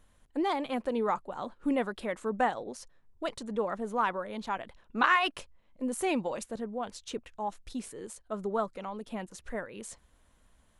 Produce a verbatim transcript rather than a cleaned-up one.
And then Anthony Rockwell, who never cared for bells, went to the door of his library and shouted, "Mike!" in the same voice that had once chipped off pieces of the welkin on the Kansas prairies.